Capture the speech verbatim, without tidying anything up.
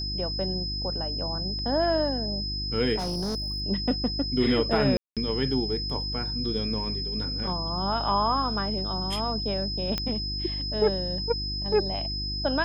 เดี๋ยวเป็นกรดไหลย้อน เออ เฮ้ย ไปนู่น ดูแนว เอตั้ง อ เอาไว้ดู TikTok เปล่า? ดูแนวนอนดิ ดูหนังออ๋ะ อ อ๋อ หมายถึง อ๋อ โอเค ๆ เออ นั่นแหละ ส่วนมาก